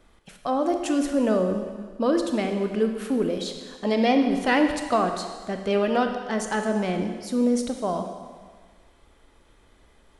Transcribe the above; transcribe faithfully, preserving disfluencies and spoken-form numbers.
If all the truth were known, most men would look foolish, and the men who thanked God that they were not as other men soonest of all.